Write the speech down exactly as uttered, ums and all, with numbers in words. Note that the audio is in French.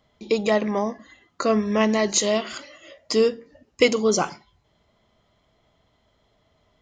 également comme manager de Pedrosa.